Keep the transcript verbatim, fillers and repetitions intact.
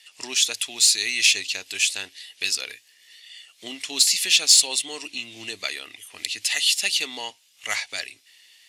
رشد و توسعه شرکت داشتن بذاره. اون توصیفش از سازمان رو اینگونه بیان میکنه که تک تک ما رهبریم.